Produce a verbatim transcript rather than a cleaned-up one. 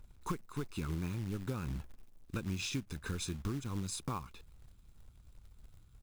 Quick, quick, young man, your gun. Let me shoot the cursed brute on the spot.